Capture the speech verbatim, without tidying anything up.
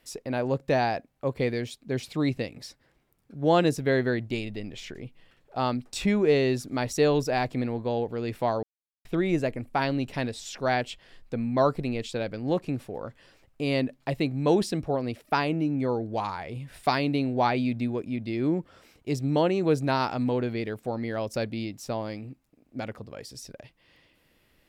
and I looked at, okay, there's there's three things. One is a very, very dated industry. Um, two is my sales acumen will go really far. Three is I can finally kind of scratch the marketing itch that I've been looking for. And I think most importantly, finding your why, finding why you do what you do, is money was not a motivator for me, or else I'd be selling medical devices today.